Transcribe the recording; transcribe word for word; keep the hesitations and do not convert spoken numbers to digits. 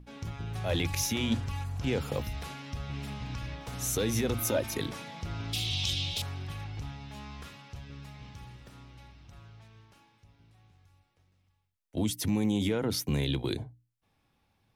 Алексей Пехов. Созерцатель. Пусть мы не яростные львы,